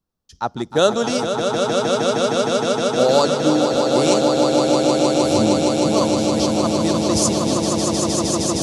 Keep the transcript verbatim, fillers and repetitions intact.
Aplicando-lhe óleo.